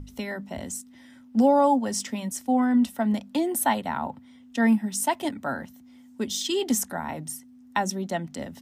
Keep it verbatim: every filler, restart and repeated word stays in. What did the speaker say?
therapist, Laurel was transformed from the inside out during her second birth, which she describes as redemptive.